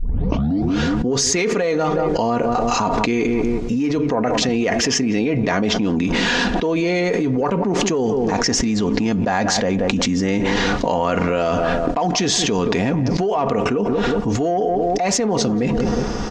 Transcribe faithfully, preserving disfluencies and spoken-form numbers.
वो सेफ रहेगा और आपके ये जो प्रोडक्ट्स हैं, ये एक्सेसरीज हैं, ये डैमेज नहीं होंगी। तो ये वाटरप्रूफ जो एक्सेसरीज होती हैं, बैग्स टाइप की चीज़ें और पाउचेस जो होते हैं, वो आप रख लो। वो ऐसे मौसम में